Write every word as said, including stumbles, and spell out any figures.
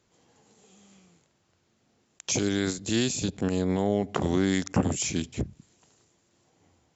через десять минут выключить